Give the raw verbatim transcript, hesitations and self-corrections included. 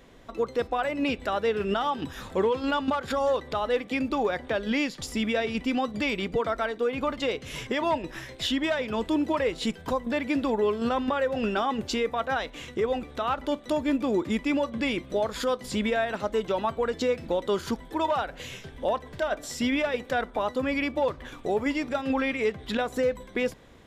করতে পারেননি তাদের নাম, রোল নাম্বার সহ তাদের কিন্তু একটা লিস্ট সিবিআই ইতিমধ্যেই রিপোর্ট আকারে তৈরি করেছে এবং সিবিআই নতুন করে শিক্ষকদের কিন্তু রোল নাম্বার এবং নাম চেয়ে পাঠায় এবং তার তথ্য কিন্তু ইতিমধ্যেই পর্ষদ সিবিআইয়ের হাতে জমা করেছে গত শুক্রবার। অর্থাৎ সিবিআই তার প্রাথমিক রিপোর্ট অভিজিৎ গাঙ্গুলির এজলাসে পেশ